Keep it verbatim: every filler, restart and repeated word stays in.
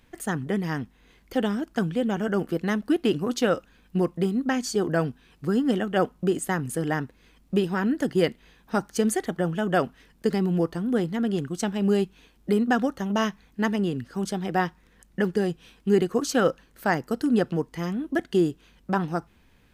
cắt giảm đơn hàng. Theo đó, Tổng Liên đoàn Lao động Việt Nam quyết định hỗ trợ một đến ba triệu đồng với người lao động bị giảm giờ làm, bị hoãn thực hiện hoặc chấm dứt hợp đồng lao động từ ngày mùng một tháng mười năm hai nghìn không trăm hai mươi đến ba mươi mốt tháng ba năm hai nghìn không trăm hai mươi ba. Đồng thời, người được hỗ trợ phải có thu nhập một tháng bất kỳ bằng hoặc